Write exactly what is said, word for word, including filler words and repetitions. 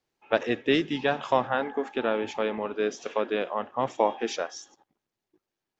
و عده‌ای دیگر خواهند گفت که روش‌های مورد استفاده آنها فاحش است.